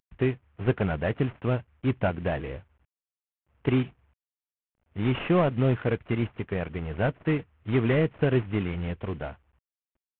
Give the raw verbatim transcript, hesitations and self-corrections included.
законодательства и так далее. три. Еще одной характеристикой организации является разделение труда.